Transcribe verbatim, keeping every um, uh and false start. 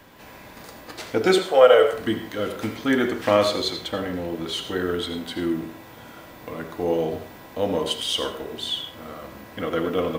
At this point, I've, be, I've completed the process of turning all the squares into what I call almost circles. Um, you know, they were done on the